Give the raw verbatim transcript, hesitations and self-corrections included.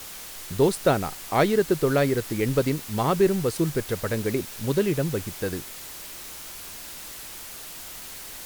தோஸ்தானா ஆயிரத்து தொள்ளாயிரத்து எண்பதின் மாபெரும் வசூல் பெற்ற படங்களில் முதலிடம் வகித்தது.